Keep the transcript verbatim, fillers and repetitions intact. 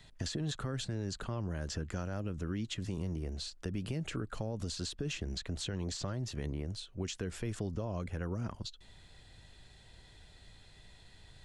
As soon as Carson and his comrades had got out of the reach of the Indians, they began to recall the suspicions concerning signs of Indians which their faithful dog had aroused.